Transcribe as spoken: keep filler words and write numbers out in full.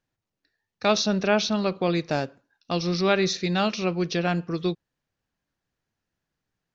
Cal centrar-se en la qualitat: els usuaris finals rebutjaran productes